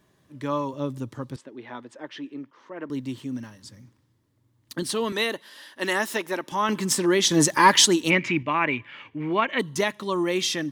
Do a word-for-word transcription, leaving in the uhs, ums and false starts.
go of the purpose that we have. It's actually incredibly dehumanizing. And so amid an ethic that upon consideration is actually anti-body, what a declaration